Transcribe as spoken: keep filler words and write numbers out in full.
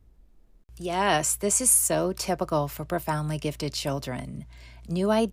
Yes, this is so typical for profoundly gifted children. New ideas